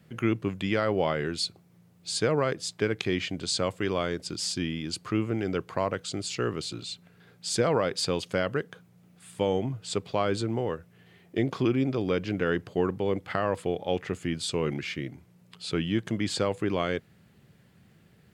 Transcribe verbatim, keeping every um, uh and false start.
A group of DIYers, Sailrite's dedication to self-reliance at sea is proven in their products and services. Sailrite sells fabric, foam, supplies, and more, including the legendary portable and powerful UltraFeed sewing machine, so you can be self-reliant